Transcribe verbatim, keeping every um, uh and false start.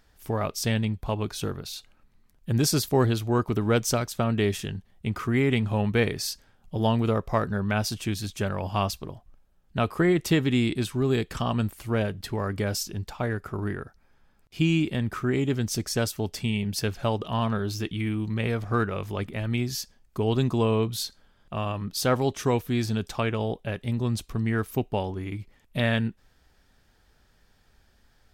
for outstanding public service. And this is for his work with the Red Sox Foundation in creating Home Base, along with our partner Massachusetts General Hospital. Now, creativity is really a common thread to our guest's entire career. He and creative and successful teams have held honors that you may have heard of, like Emmys, Golden Globes, um, several trophies and a title at England's Premier Football League, and